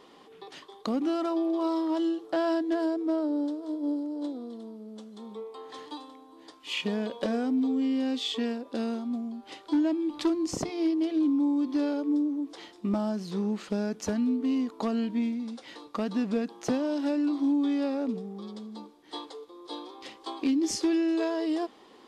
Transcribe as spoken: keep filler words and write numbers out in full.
قد روع الأنام شآم يا شآم لم تنسيني المدام معزوفة بقلبي قد بتاها الهيام إن سلّ